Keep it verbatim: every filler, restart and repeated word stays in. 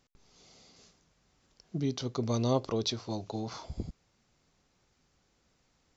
битва кабана против волков